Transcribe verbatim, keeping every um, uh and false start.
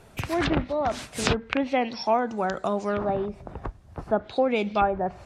were developed to represent hardware overlays supported by the